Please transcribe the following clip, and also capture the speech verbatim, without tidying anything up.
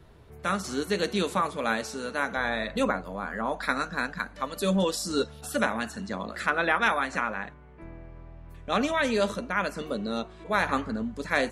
当时这个 deal 放出来是大概六百多万，然后砍砍砍砍，他们最后是四百万成交了，砍了两百万下来。然后另外一个很大的成本呢，外行可能不太